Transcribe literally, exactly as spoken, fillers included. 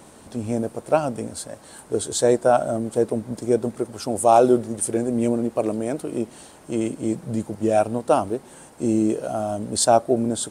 tem gente para trás disso. Então, você está um, tem uma preocupação válida de diferentes membros do parlamento e e, e do governo também. E um, sabe como